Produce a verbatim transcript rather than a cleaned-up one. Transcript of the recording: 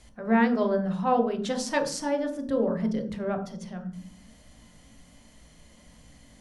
A wrangle in the hallway just outside of the door had interrupted him.